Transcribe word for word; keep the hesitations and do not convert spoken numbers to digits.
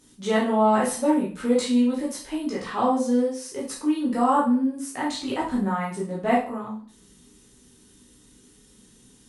Genoa is very pretty with its painted houses, its green gardens, and the Apennines in the background.